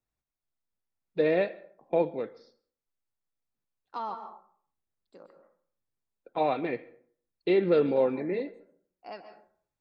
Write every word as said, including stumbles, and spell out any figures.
D. Hogwarts. A diyorum. A ne? Ilvermorny mi? Evet.